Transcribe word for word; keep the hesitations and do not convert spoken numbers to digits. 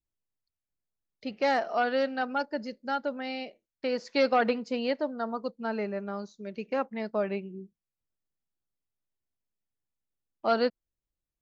ठीक है। और नमक जितना तुम्हें टेस्ट के अकॉर्डिंग चाहिए तुम नमक उतना ले लेना उसमें, ठीक है, अपने अकॉर्डिंग। और